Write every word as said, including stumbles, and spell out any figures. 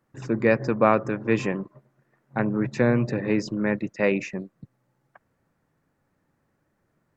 forget about the vision and return to his meditation.